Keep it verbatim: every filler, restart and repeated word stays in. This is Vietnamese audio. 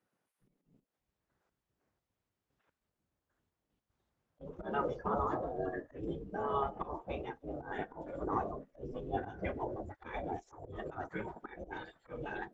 Ở đâu thì khó nói là tự nhiên nó có cái ngặt là không có nói không, tự nhiên là nếu một nó phải là nói chuyện một bạn là